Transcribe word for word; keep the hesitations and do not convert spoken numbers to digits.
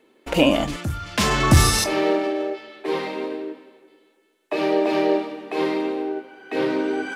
pan.